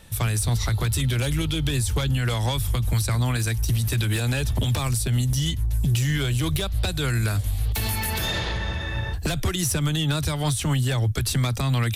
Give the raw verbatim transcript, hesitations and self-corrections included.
Enfin, les centres aquatiques de l'Aglo deux B soignent leur offre concernant les activités de bien-être. On parle ce midi du yoga paddle. La police a mené une intervention hier au petit matin dans le